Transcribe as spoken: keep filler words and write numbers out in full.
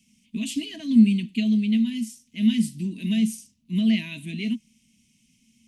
Eu acho que nem era alumínio, porque alumínio é mais, é mais, du, é mais maleável. Ali era um